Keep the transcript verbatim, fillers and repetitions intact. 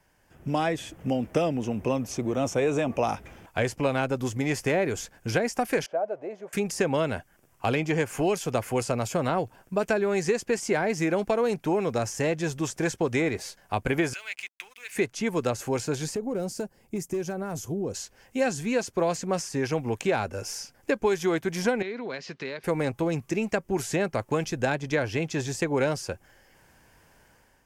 Mas montamos um plano de segurança exemplar. A esplanada dos ministérios já está fechada desde o fim de semana. Além de reforço da Força Nacional, batalhões especiais irão para o entorno das sedes dos três poderes. A previsão é que todo o efetivo das forças de segurança esteja nas ruas e as vias próximas sejam bloqueadas. Depois de oito de janeiro, o S T F aumentou em trinta por cento a quantidade de agentes de segurança.